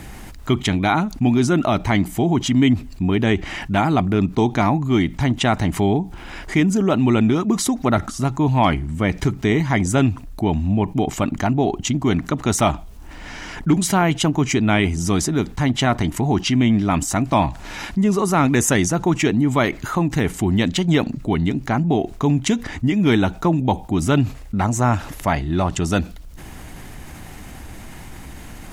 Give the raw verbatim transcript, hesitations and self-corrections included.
Cực chẳng đã, một người dân ở thành phố Hồ Chí Minh mới đây đã làm đơn tố cáo gửi thanh tra thành phố, khiến dư luận một lần nữa bức xúc và đặt ra câu hỏi về thực tế hành dân của một bộ phận cán bộ chính quyền cấp cơ sở. Đúng sai trong câu chuyện này rồi sẽ được thanh tra thành phố Hồ Chí Minh làm sáng tỏ, nhưng rõ ràng để xảy ra câu chuyện như vậy không thể phủ nhận trách nhiệm của những cán bộ, công chức, những người là công bộc của dân, đáng ra phải lo cho dân.